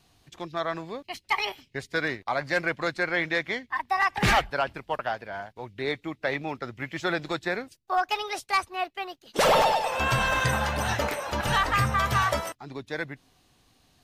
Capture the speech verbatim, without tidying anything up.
నేర్చుకుంటున్నారా నువ్వు? History. Alexander ఎప్పుడు వచ్చారా ఇండియాకి? అర్ధరాత్రి పూట కాదురా, ఒక డే టు టైం ఉంటది. బ్రిటిష్ వాళ్ళు ఎందుకు వచ్చారు? స్పోకెన్ ఇంగ్లీష్ క్లాస్ నేర్పేనికి అందుకు వచ్చారా?